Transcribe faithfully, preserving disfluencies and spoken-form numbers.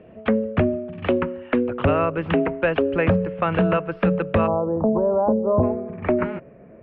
The club isn't the best place to find the lovers, so the bar is where I go.